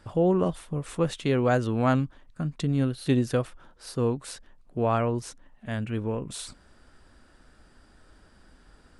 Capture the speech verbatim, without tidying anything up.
whole of her first year was one continual series of sulks, quarrels, and revolts.